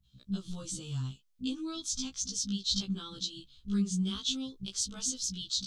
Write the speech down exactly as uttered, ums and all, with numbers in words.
of Voice A I. InWorld's text-to-speech technology brings natural, expressive speech